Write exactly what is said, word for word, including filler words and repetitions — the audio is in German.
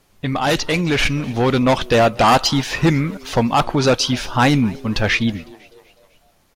Im Altenglischen wurde noch der Dativ "him" vom Akkusativ "hein" unterschieden.